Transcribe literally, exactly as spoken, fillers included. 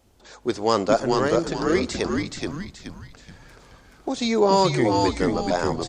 with wonder, with and wonder ran to greet him. Greet him. What are you arguing with them about?